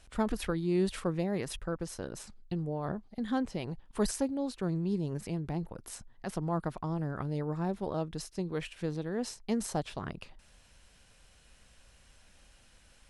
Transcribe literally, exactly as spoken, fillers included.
Trumpets were used for various purposes, in war, in hunting, for signals during meetings and banquets, as a mark of honor on the arrival of distinguished visitors, and such like.